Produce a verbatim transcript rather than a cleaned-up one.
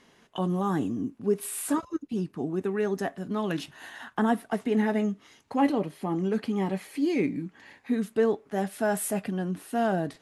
online with some people with a real depth of knowledge. And I've, I've been having quite a lot of fun looking at a few who've built their first, second and third